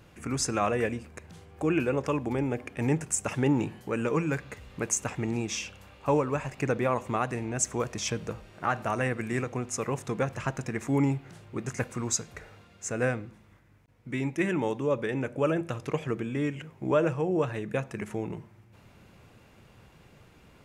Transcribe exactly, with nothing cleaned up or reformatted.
الفلوس اللي عليا ليك، كل اللي انا طالبه منك ان انت تستحملني ولا اقول لك ما تستحملنيش. هو الواحد كده بيعرف معادن الناس في وقت الشده. عدى عليا بالليل اكون اتصرفت وبعت حتى تليفوني واديت لك فلوسك. سلام. بينتهي الموضوع بانك ولا انت هتروح له بالليل ولا هو هيبيع تليفونه.